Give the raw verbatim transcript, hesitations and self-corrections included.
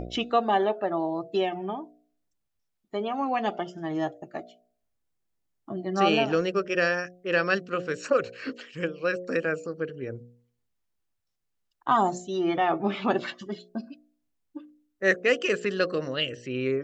chico malo, pero tierno. Tenía muy buena personalidad, Kakashi. Aunque no Sí, hablaba. lo único que era, era mal profesor, pero el resto era súper bien. Ah, sí, era muy buen profesor. Es que hay que decirlo como es, y